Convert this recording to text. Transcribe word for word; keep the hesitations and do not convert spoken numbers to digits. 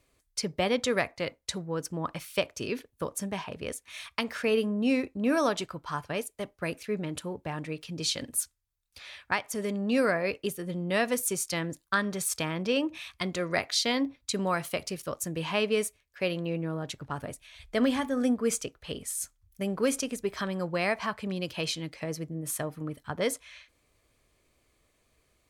to better direct it towards more effective thoughts and behaviors and creating new neurological pathways that break through mental boundary conditions. Right? So the neuro is the nervous system's understanding and direction to more effective thoughts and behaviors, creating new neurological pathways. Then we have the linguistic piece. Linguistic is becoming aware of how communication occurs within the self and with others.